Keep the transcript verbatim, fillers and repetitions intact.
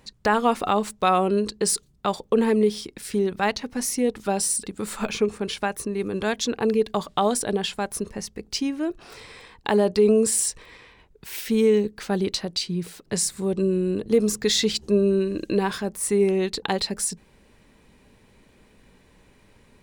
Darauf aufbauend ist auch unheimlich viel weiter passiert, was die Beforschung von schwarzem Leben in Deutschland angeht, auch aus einer schwarzen Perspektive. Allerdings viel qualitativ. Es wurden Lebensgeschichten nacherzählt, Alltagssituationen.